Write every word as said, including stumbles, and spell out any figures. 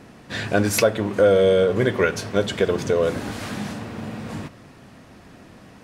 And it's like a uh, vinaigrette, not together with the oil.